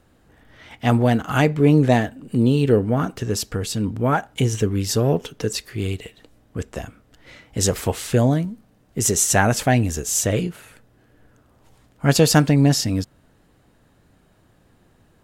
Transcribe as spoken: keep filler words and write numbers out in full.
And when I bring that need or want to this person, what is the result that's created with them? Is it fulfilling? Is it satisfying? Is it safe? Or is there something missing?